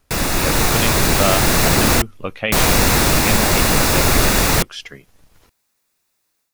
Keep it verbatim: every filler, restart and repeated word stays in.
Opening the new location in eighty-six Cook Street.